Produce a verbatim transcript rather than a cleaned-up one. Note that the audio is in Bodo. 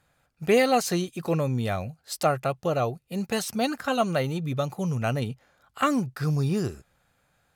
बे लासै इक'न'मियाव स्टार्टआपफोराव इनभेस्टमेन्ट खालामनायनि बिबांखौ नुनानै आं गोमोयो।